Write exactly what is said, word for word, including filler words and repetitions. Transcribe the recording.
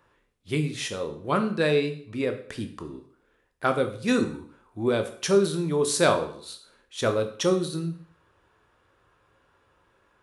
Ye shall one day be a people. Out of you who have chosen yourselves shall a chosen